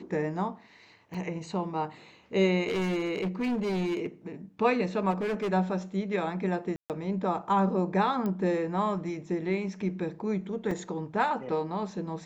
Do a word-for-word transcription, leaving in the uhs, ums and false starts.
no? Eh, insomma, e, e- e quindi eh, poi insomma quello che dà fastidio è anche l'atteggiamento arrogante, no, di Zelensky, per cui tutto è Sì. scontato, no? Se non si